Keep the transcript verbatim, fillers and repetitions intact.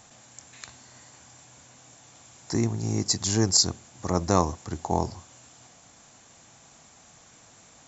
ты мне эти джинсы продал прикол